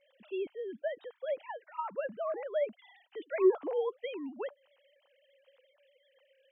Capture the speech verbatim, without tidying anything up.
pieces that just like has cobwebs on it, like just bring the whole thing with